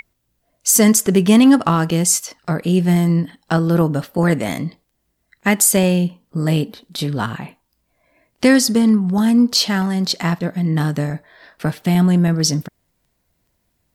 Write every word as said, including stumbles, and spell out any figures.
Since the beginning of August, or even a little before then, I'd say late July, there's been one challenge after another for family members and friends.